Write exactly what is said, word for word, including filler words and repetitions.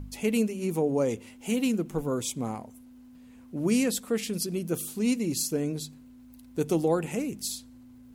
hating the evil way, hating the perverse mouth. We as Christians need to flee these things that the Lord hates.